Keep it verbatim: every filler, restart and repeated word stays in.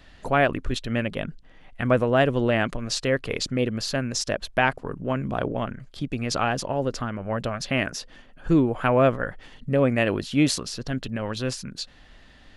quietly pushed him in again, and by the light of a lamp on the staircase made him ascend the steps backward one by one, keeping his eyes all the time on Mordaunt's hands, who, however, knowing that it was useless, attempted no resistance.